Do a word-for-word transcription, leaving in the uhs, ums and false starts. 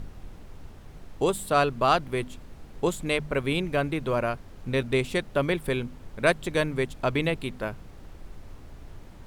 ਉਸ ਸਾਲ ਬਾਅਦ ਵਿੱਚ, ਉਸ ਨੇ ਪ੍ਰਵੀਨ ਗਾਂਧੀ ਦੁਆਰਾ ਨਿਰਦੇਸ਼ਿਤ ਤਮਿਲ ਫ਼ਿਲਮ ਰਤਚਗਨ ਵਿੱਚ ਅਭਿਨੈ ਕੀਤਾ।